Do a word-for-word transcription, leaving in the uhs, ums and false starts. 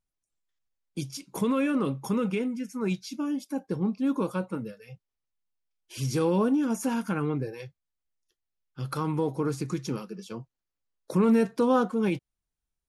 一、この世の、この現実の一番下って本当によく分かったんだよね。非常に浅はかなもんだよね。赤ん坊を殺して食っちまうわけでしょ。このネットワークが